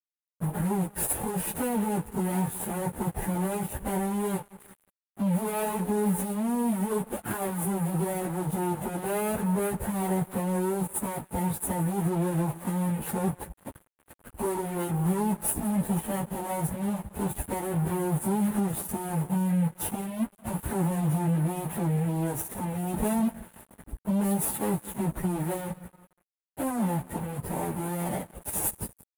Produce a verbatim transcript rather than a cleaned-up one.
گوشته بود که در صورت تلاش برای جایگزینی یک ارز دیگر به جای دلار با تعرفه‌های صد درصدی روبرو خواهیم شد. گروه بریکس متشکل از نه کشور برزیل، روسیه، هند، چین، آفریقای جنوبی، جمهوری اسلامی ایران، مصر، اتیوپی و ایالات متحده عرب است.